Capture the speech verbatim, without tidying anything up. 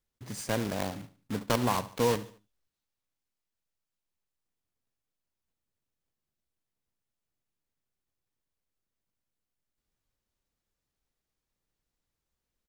السلة يعني بتطلع أبطال.